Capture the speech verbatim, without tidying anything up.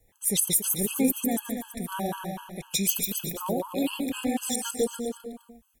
Съществуването на това чисто зло или нашата